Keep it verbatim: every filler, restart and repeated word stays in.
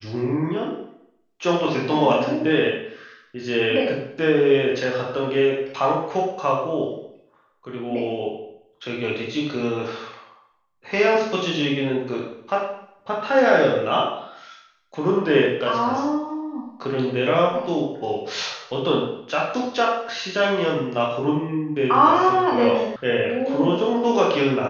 육 년 정도 됐던 것 같은데, 이제 네. 그때 제가 갔던 게 방콕하고, 네. 그리고 저기 어디지? 그 해양 스포츠 즐기는 그 파, 파타야였나? 그런 데까지 갔, 아, 그런 데랑 어, 또 뭐 어떤 짜뚝짝 시장이었나? 그런 데도 아, 갔었고요. 네네. 예, 그 오. 정도가 기억나.